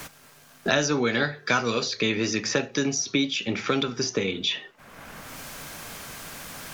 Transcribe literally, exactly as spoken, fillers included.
As a winner, Carlos gave his acceptance speech in front of the stage.